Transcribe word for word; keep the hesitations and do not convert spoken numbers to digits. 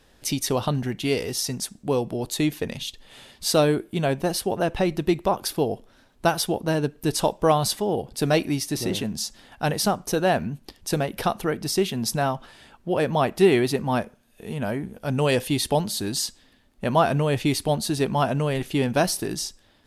to one hundred years since World War Two finished. So, you know, that's what they're paid the big bucks for. That's what they're the, the top brass for, to make these decisions. Yeah. And it's up to them to make cutthroat decisions. Now, what it might do is it might, you know, annoy a few sponsors. It might annoy a few sponsors. It might annoy a few investors.